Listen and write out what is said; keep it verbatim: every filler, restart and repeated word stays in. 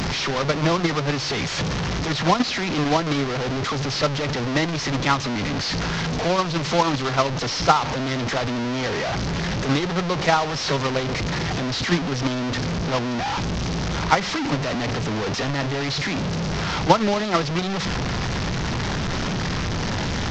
Sure, but no neighborhood is safe. There's one street in one neighborhood which was the subject of many city council meetings. Quorums and forums were held to stop the man driving in the area. The neighborhood locale was Silver Lake, and the street was named Rowena. I frequent that neck of the woods and that very street. One morning I was meeting with...